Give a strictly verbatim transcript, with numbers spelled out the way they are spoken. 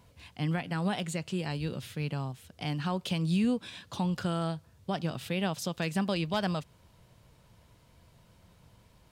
And right now, what exactly are you afraid of? And how can you conquer what you're afraid of? So for example, if what I'm afraid